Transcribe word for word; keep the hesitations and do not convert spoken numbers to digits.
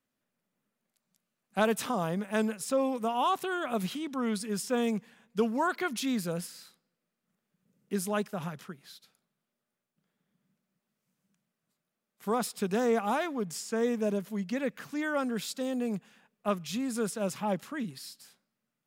at a time. And so the author of Hebrews is saying the work of Jesus is like the high priest. For us today, I would say that if we get a clear understanding of Jesus as high priest,